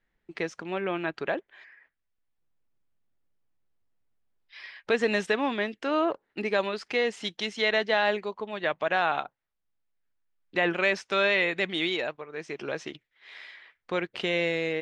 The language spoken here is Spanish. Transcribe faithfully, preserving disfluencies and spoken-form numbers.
que es como lo natural. Pues en este momento, digamos que sí quisiera ya algo como ya para ya el resto de, de mi vida, por decirlo así. Porque